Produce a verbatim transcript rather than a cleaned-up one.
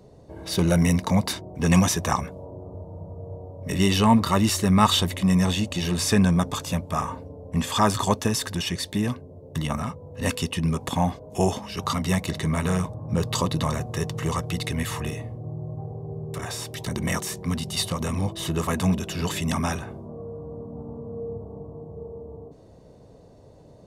Seule la mienne compte, donnez-moi cette arme. Mes vieilles jambes gravissent les marches avec une énergie qui, je le sais, ne m'appartient pas. Une phrase grotesque de Shakespeare, il y en a. L'inquiétude me prend. Oh, je crains bien quelques malheurs me trottent dans la tête plus rapide que mes foulées. Passe, putain de merde, cette maudite histoire d'amour, ce devrait donc de toujours finir mal.